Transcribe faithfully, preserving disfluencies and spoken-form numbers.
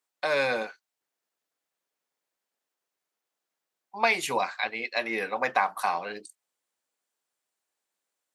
เออ ไม่ชัวร์ อันนี้ อันนี้เดี๋ยวต้องไปตามข่าวเลย